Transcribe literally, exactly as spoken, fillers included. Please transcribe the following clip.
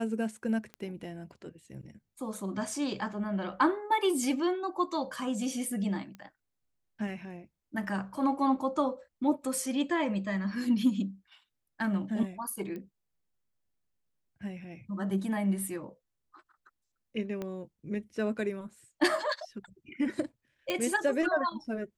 数が少なくてみたいなことですよね。そうそうだし、あとなんだろう、あんまり自分のことを開示しすぎないみたいな。はいはい。なんかこの子のことをもっと知りたいみたいな風にあの、はい、思わせるのができないんですよ。え、でもめっちゃわかります。え、めっちゃベラベラ喋っ